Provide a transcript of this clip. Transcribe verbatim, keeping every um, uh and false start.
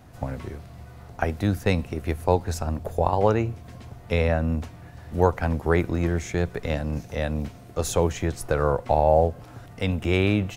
point of view. I do think if you focus on quality and work on great leadership and, and associates that are all engaged